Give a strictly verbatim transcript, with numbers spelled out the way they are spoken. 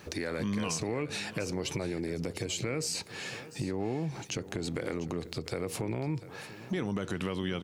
jelekkel szól. Ez most nagyon érdekes lesz. Jó, csak közben elugrott a telefonom. Miért van bekötve az ujjad?